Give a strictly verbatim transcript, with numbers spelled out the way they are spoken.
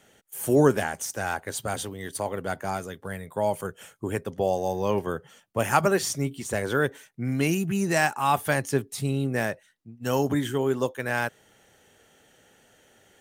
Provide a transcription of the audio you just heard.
for that stack, especially when you're talking about guys like Brandon Crawford who hit the ball all over. But how about a sneaky stack? Is there maybe that offensive team that nobody's really looking at?